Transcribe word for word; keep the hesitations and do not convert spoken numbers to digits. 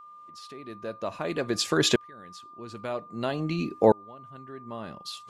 It stated that the height of its first appearance was about ninety or one hundred miles.